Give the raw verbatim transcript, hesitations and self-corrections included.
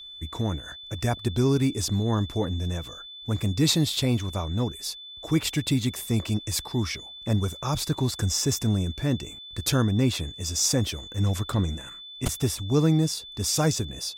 Corner. Adaptability is more important than ever. When conditions change without notice, quick strategic thinking is crucial. And with obstacles consistently impending, determination is essential in overcoming them. It's this willingness, decisiveness,